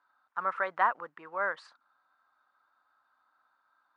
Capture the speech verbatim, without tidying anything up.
I'm afraid that would be worse.